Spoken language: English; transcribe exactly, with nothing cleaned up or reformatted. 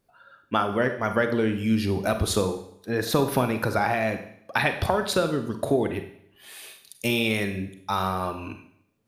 my reg- my regular usual episode. And it's so funny because I had I had parts of it recorded, and um